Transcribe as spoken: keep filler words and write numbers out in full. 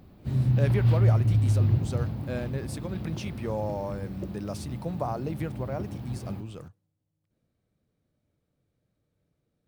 Eh, virtual reality is a loser. Eh, nel, secondo il principio eh, della Silicon Valley, virtual reality is a loser.